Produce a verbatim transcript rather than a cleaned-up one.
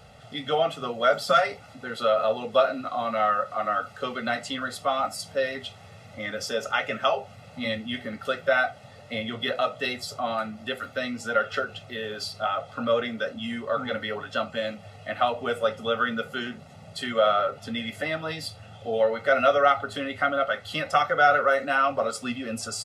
You can go onto the website. There's a, a little button on our on our COVID nineteen response page, and it says I can help, and you can click that, and you'll get updates on different things that our church is uh, promoting that you are going to be able to jump in and help with, like delivering the food to uh, to needy families. Or we've got another opportunity coming up. I can't talk about it right now, but I'll just leave you in suspense.